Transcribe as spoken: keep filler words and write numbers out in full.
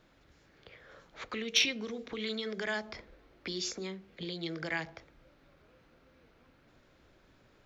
включи группу ленинград песня ленинград